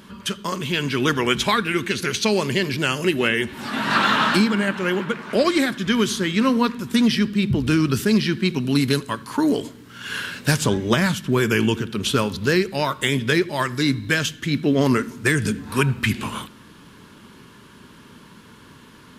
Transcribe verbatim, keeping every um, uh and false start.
to unhinge a liberal. It's hard to do because they're so unhinged now anyway, even after they won. But all you have to do is say, you know what, the things you people do, the things you people believe in are cruel. That's the last way they look at themselves. They are, they are the best people on earth. They're the good people.